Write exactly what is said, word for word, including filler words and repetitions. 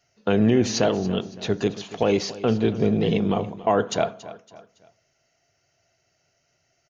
A new settlement took its place under the name of Arta.